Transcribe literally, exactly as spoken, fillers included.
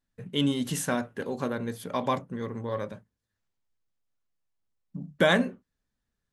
En iyi iki saatte o kadar net. sü- Abartmıyorum bu arada. Ben